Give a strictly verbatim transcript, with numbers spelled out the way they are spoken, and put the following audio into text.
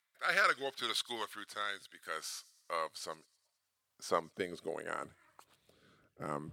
I had to go up to the school a few times because of some some things going on. Um,